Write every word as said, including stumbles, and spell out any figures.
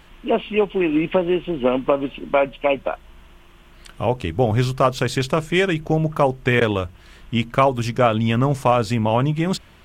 E assim eu fui ali fazer esse exame para descartar. Ah, ok. Bom, o resultado sai sexta-feira e como cautela e caldo de galinha não fazem mal a ninguém,